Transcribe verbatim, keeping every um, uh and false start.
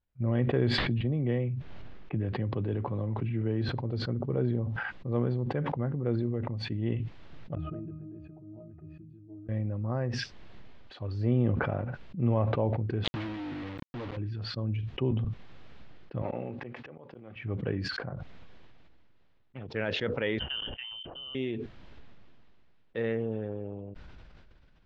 Não é interesse de ninguém que detém o poder econômico de ver isso acontecendo com o Brasil. Mas, ao mesmo tempo, como é que o Brasil vai conseguir a sua independência econômica e se desenvolver ainda mais sozinho, cara, no atual contexto de globalização de tudo? Então, tem que ter uma alternativa para isso, cara. A alternativa para isso é,